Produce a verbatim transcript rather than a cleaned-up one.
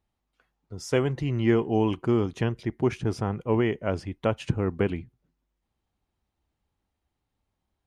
The seventeen-year-old girl gently pushed his hand away as he touched her belly.